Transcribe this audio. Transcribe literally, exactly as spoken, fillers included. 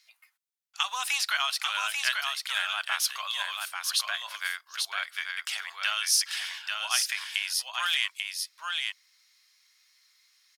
Oh, well, I think it's great article. Oh, well, I think it's great article. You know, like Bass have got a lot of respect for the, the work that, that Kevin does. That Kevin does. What I think is brilliant is brilliant.